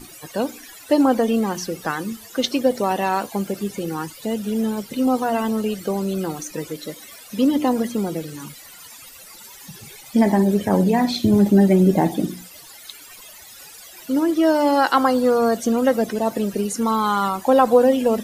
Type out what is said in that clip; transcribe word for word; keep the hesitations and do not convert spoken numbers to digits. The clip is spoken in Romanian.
pe Mădălina Sultan, câștigătoarea competiției noastre din primăvara anului două mii nouăsprezece. Bine te-am găsit, Mădălina! Bine te-am găsit, Claudia, și mulțumesc de invitație! Noi uh, am mai uh, ținut legătura prin prisma colaborărilor